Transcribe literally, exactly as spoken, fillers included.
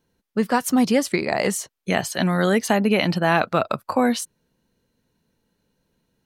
we've got some ideas for you guys. Yes, and we're really excited to get into that. But of course,